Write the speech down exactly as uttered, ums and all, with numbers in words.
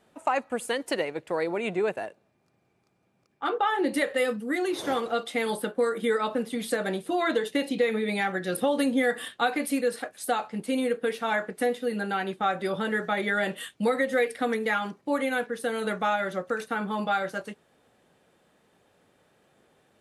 five percent today, Victoria. What do you do with it? I'm buying the dip. They have really strong up channel support here up and through seventy-four. There's fifty-day moving averages holding here. I could see this stock continue to push higher, potentially in the ninety-five to one hundred by year end. Mortgage rates coming down. forty-nine percent of their buyers are first-time home buyers. That's a